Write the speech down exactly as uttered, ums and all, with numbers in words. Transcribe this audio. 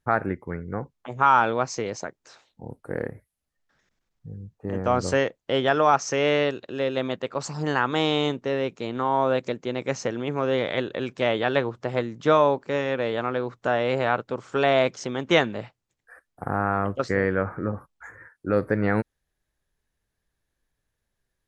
Harley Quinn, ¿no? Ajá, algo así, exacto. Ok, entiendo. Entonces, ella lo hace, le, le mete cosas en la mente de que no, de que él tiene que ser el mismo, de el, el que a ella le gusta es el Joker, a ella no le gusta es Arthur Fleck, ¿sí me entiendes? Ah, ok, Entonces, lo, lo, lo tenía